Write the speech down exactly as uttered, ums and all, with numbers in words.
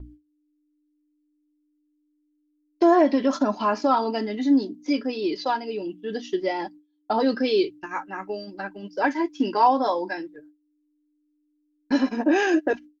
对对，就很划算，我感觉就是你既可以算那个永居的时间，然后又可以拿拿工拿工资，而且还挺高的，我感觉。